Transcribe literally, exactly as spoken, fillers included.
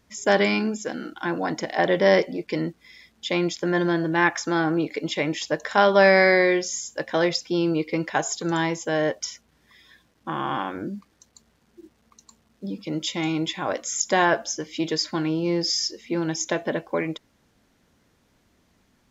settings and I want to edit it, you can change the minimum and the maximum. You can change the colors, the color scheme. You can customize it. Um, you can change how it steps if you just want to use, if you want to step it according to